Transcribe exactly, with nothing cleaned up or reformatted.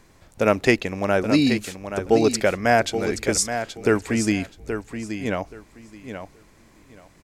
that I'm taking when I that leave. Taking, when the I bullets got to match, the and because they're really, they're really, you know, you know.